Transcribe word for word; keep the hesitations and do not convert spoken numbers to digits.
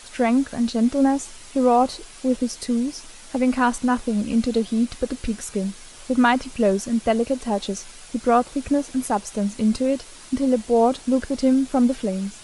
Strength and gentleness he wrought with his tools, having cast nothing into the heat but the pigskin. With mighty blows and delicate touches he brought thickness and substance into it until the board looked at him from the flames.